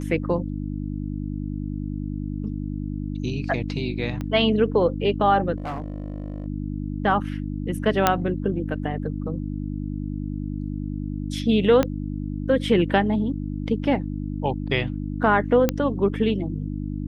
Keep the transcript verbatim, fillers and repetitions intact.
फेंको। ठीक है ठीक है। नहीं रुको, एक और बताओ। टफ, इसका जवाब बिल्कुल भी पता है तुमको। छीलो तो छिलका नहीं, ठीक है। ओके। काटो तो गुठली नहीं,